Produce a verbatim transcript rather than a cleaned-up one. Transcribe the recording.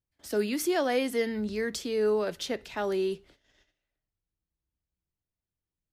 So U C L A is in year two of Chip Kelly.